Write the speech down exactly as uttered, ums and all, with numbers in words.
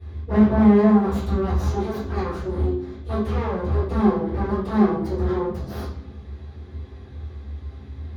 When Mary asked to rest in his pathway, he called again and again to the hunters.